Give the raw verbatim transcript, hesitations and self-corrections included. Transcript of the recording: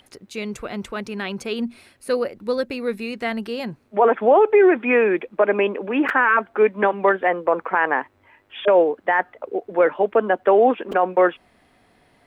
June in twenty nineteen. So will it be reviewed then again? Well, it will be reviewed, but I mean, we have good numbers in Buncrana, so that we're hoping that those numbers